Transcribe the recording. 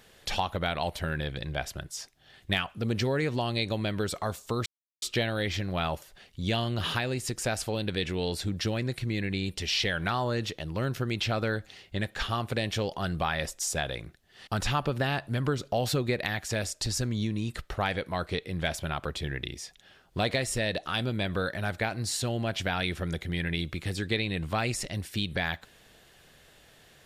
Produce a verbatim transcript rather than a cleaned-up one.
talk about alternative investments. Now, the majority of Long Angle members are first generation wealth, young, highly successful individuals who join the community to share knowledge and learn from each other in a confidential, unbiased setting. On top of that, members also get access to some unique private market investment opportunities. Like I said, I'm a member and I've gotten so much value from the community because you're getting advice and feedback